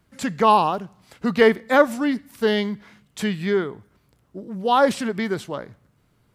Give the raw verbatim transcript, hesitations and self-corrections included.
to God who gave everything to you. Why should it be this way?